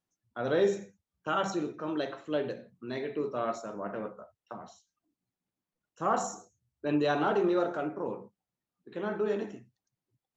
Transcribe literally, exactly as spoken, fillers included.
Otherwise, thoughts will come like flood, negative thoughts or whatever the thoughts. Thoughts, when they are not in your control, you cannot do anything.